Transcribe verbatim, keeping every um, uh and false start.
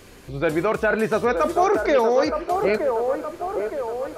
Su servidor Charlie Zazueta, porque hoy...